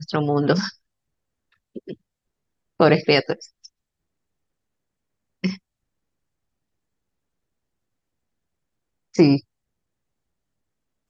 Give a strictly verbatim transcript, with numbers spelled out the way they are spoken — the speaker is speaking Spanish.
nuestro mundo. Pobres criaturas. Sí,